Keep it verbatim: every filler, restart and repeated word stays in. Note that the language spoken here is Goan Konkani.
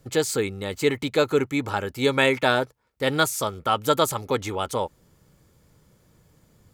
आमच्या सैन्याचेर टिका करपी भारतीय मेळटात तेन्ना संताप जाता सामको जिवाचो.